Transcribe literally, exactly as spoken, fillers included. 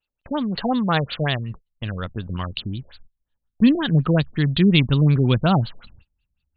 "Come, come, my friend," interrupted the Marquise. "Do not neglect your duty to linger with us."